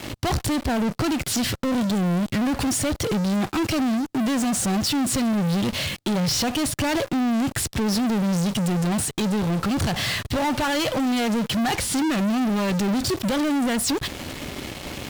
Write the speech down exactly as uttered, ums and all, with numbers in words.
Porté par le collectif Origami, le concept est bien un camion, des enceintes, une scène mobile et à chaque escale, une explosion de musique, de danse et de rencontres. Pour en parler, on est avec Maxime, membre de l'équipe d'organisation.